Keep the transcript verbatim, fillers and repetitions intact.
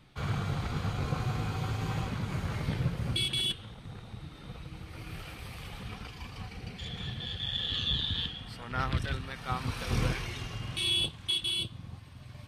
सोना होटल में काम चल रहा है।